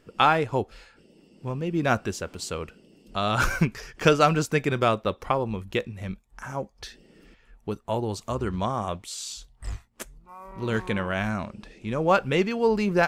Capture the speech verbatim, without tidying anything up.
I hope, well, maybe not this episode, uh, because I'm just thinking about the problem of getting him out with all those other mobs lurking around. You know what? Maybe we'll leave that